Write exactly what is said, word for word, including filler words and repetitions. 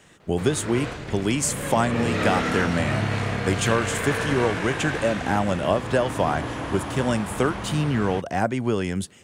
Well, this week, police finally got their man. They charged fifty-year-old Richard M. Allen of Delphi with killing thirteen-year-old Abby Williams